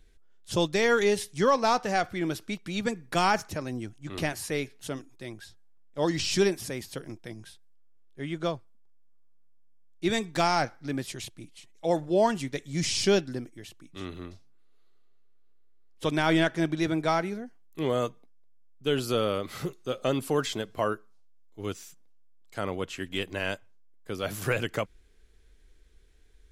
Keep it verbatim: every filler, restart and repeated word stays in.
So there is, you're allowed to have freedom of speech, but even God's telling you, you mm. can't say certain things. Or you shouldn't say certain things. There you go. Even God limits your speech. Or warns you that you should limit your speech. Mm-hmm. So now you're not going to believe in God either? Well, there's a, the unfortunate part with kind of what you're getting at, because I've read a couple